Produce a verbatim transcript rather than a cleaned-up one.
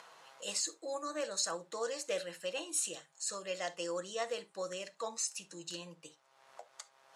Es uno de los autores de referencia sobre la teoría del poder constituyente.